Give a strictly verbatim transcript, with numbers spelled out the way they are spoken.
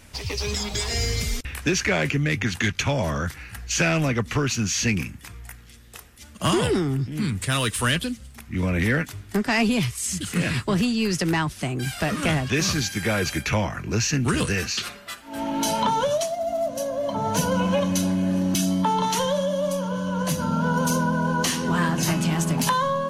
This guy can make his guitar sound like a person singing. Oh, hmm. hmm, kind of like Frampton? You want to hear it? Okay, yes. Yeah. Well, he used a mouth thing, but go ahead. This is the guy's guitar. Listen really? to this. Wow, that's fantastic.